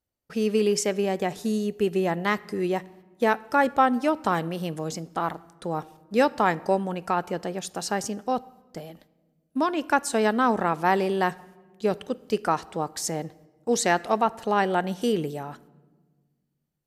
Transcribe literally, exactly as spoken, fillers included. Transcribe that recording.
hiviliseviä ja hiipiviä näkyjä ja kaipaan jotain, mihin voisin tarttua, jotain kommunikaatiota, josta saisin otteen. Moni katsoja nauraa välillä, jotkut tikahtuakseen, useat ovat laillani hiljaa.